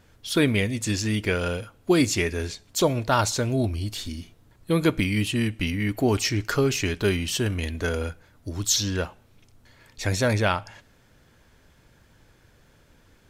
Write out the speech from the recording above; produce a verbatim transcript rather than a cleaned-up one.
睡眠一直是一个未解的重大生物谜题。用一个比喻去比喻过去科学对于睡眠的无知啊。想象一下，